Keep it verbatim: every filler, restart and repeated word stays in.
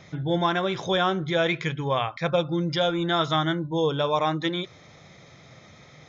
بۆمانەوەی خۆیان دیاری کردووە کە بە گونجاوی نازانن بۆ لەوەڕاندنی